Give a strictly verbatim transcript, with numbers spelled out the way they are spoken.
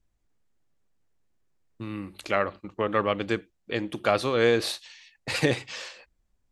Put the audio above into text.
Mm, claro, pues normalmente en tu caso es